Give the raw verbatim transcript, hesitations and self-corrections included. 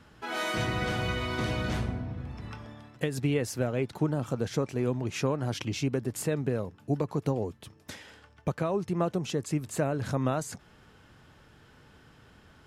אס בי אס והרי עדכון החדשות ליום ראשון, השלישי בדצמבר, ובכותרות. פקע אולטימטום שהציב צה"ל לחמאס